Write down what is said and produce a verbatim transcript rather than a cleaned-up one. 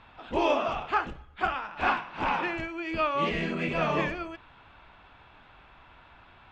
Ha, ha, ha, ha. Here we go. Here we go. Here we